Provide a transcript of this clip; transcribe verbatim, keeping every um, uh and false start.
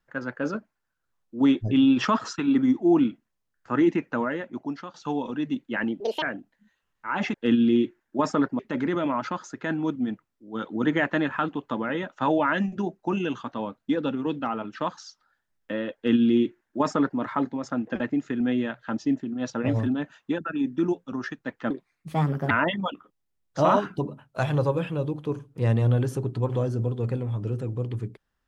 كذا كذا، والشخص اللي بيقول طريقه التوعيه يكون شخص هو اوريدي يعني بالفعل عاش، اللي وصلت تجربه مع شخص كان مدمن ورجع تاني لحالته الطبيعيه، فهو عنده كل الخطوات يقدر يرد على الشخص اللي وصلت مرحلته مثلا ثلاثين في المية خمسين في المية سبعين في المية، يقدر يديله الروشته الكامله. فاهمك. معايا ولا اه صح؟ طب احنا طب احنا يا دكتور، يعني انا لسه كنت برضو عايز برضو اكلم حضرتك برضو في